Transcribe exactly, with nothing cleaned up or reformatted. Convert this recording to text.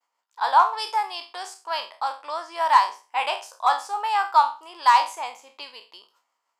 Along with the need to squint or close your eyes, headaches also may accompany light sensitivity.